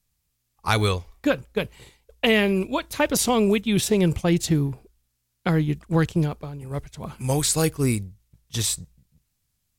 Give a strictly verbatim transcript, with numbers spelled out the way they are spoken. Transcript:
I will. Good, good. And what type of song would you sing and play to? Are you working up on your repertoire? Most likely just